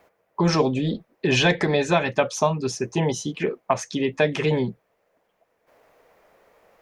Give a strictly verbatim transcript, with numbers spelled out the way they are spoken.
Aujourd'hui, Jacques Mézard est absent de cet hémicycle parce qu'il est à Grigny.